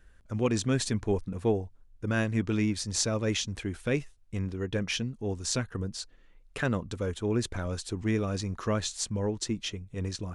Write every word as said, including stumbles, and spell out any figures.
And what is most important of all, the man who believes in salvation through faith in the redemption or the sacraments cannot devote all his powers to realizing Christ's moral teaching in his life.